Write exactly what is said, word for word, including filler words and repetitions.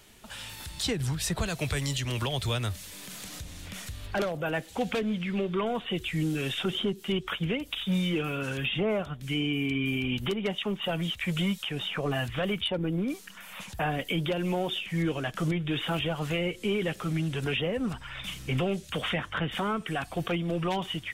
Qui êtes-vous? C'est quoi la Compagnie du Mont Blanc, Antoine? Alors, bah, la Compagnie du Mont Blanc, c'est une société privée qui euh, gère des délégations de services publics sur la vallée de Chamonix, euh, également sur la commune de Saint-Gervais et la commune de Megève. Et donc, pour faire très simple, la Compagnie Mont Blanc, c'est